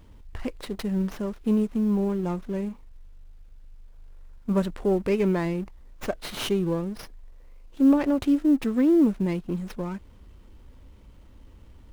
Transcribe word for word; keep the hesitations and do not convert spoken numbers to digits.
picture to himself anything more lovely. But a poor beggar maid, such as she was, he might not even dream of making his wife.